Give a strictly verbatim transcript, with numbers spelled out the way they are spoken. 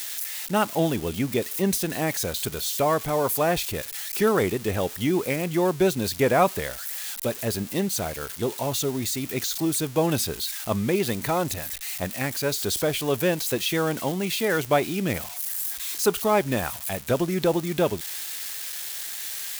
Not only will you get instant access to the Star Power Flash Kit, curated to help you and your business get out there, but as an insider, you'll also receive exclusive bonuses, amazing content, and access to special events that Sharon only shares by email. Subscribe now at w w w